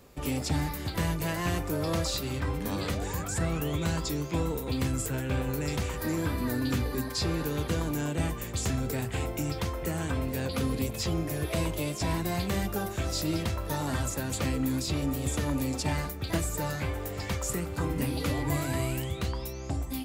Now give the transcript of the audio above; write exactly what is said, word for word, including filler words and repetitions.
자랑하고 싶어 서로 마주보면 설레는 넌 눈빛으로도 널 알 수가 있단가 우리 친구에게 자랑하고 싶어서 살며시 네 손을 잡았어 새콤달콤해